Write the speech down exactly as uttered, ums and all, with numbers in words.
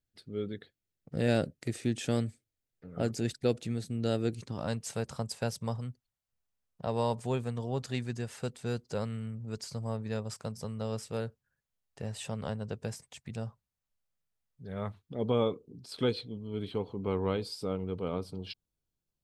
würdig. Ja, gefühlt schon. Ja. Also ich glaube, die müssen da wirklich noch ein, zwei Transfers machen. Aber obwohl, wenn Rodri wieder fit wird, dann wird es nochmal wieder was ganz anderes, weil der ist schon einer der besten Spieler. Ja, aber das gleiche würde ich auch über Rice sagen, der bei Arsenal